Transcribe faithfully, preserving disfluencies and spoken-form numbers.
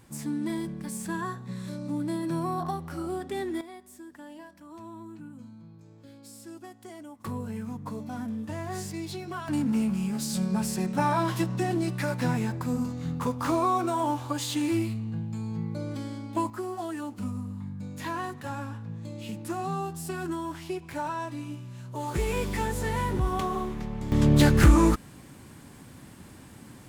冷たさ胸の奥で熱が宿るすべての声を拒んで静まり耳を澄ませばてっぺんに輝くここの星僕を呼ぶただ一つの光追い風も逆